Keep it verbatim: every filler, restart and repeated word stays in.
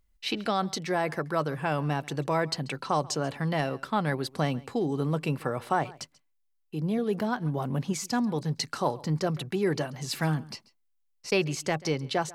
She'd gone to drag her brother home after the bartender called to let her know Connor was playing pool and looking for a fight. He'd nearly gotten one when he stumbled into Colt and dumped beer down his front. Sadie stepped in just